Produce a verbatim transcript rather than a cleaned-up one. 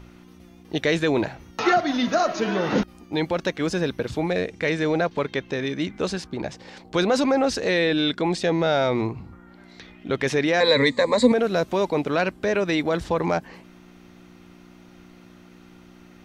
Y caís de una. ¡Qué habilidad, señor! No importa que uses el perfume, caís de una porque te di dos espinas. Pues más o menos el... ¿Cómo se llama? Lo que sería la ruedita, más o menos la puedo controlar, pero de igual forma...